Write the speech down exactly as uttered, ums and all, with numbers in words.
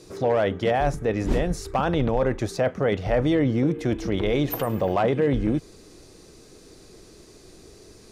fluoride gas that is then spun in order to separate heavier U two three H from the lighter U.